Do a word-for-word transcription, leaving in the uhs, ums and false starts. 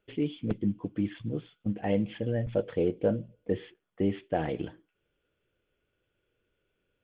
sich mit dem Kubismus und einzelnen Vertretern des De Stijl.